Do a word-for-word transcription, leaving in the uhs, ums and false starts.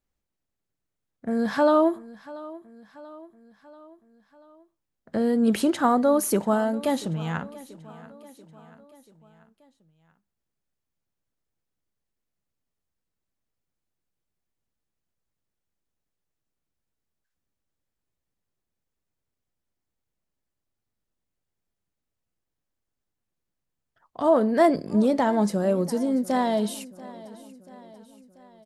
嗯，Hello，嗯，Hello，嗯，Hello，嗯，Hello，嗯，Hello，嗯，你平常都喜欢干什么呀？哦，那你也打网球诶，我最近在学。